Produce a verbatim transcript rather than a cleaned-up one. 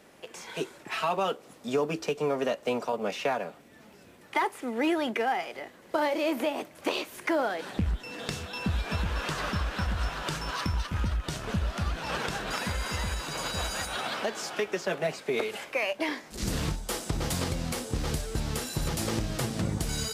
Hey, how about you'll be taking over that thing called my shadow? That's really good. But is it this good? Let's pick this up next period. Great.